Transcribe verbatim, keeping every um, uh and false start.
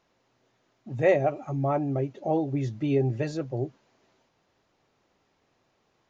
There a man might always be invisible.